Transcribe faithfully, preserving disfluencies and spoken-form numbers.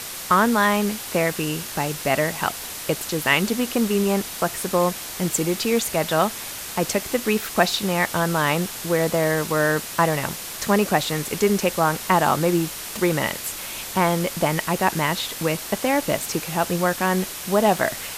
Online Therapy by BetterHelp. It's designed to be convenient, flexible, and suited to your schedule. I took the brief questionnaire online where there were, I don't know, twenty questions. It didn't take long at all, maybe three minutes. And then I got matched with a therapist who could help me work on whatever.